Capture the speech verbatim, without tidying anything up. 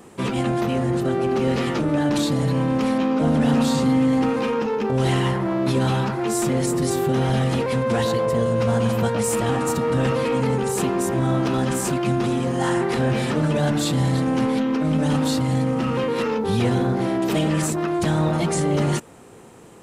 And I'm feeling fucking good. Eruption, eruption. Wow, your sister's fur. You can brush it till the motherfucker starts to burn. And in six more months you can be like her. Eruption, eruption. Your face don't exist.